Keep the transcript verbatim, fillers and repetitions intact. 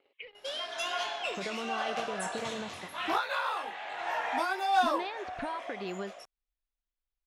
子供の間で分けられました。The man's property was